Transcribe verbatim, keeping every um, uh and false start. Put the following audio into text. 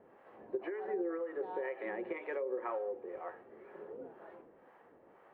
The jerseys are really distracting. I can't get over how old they are.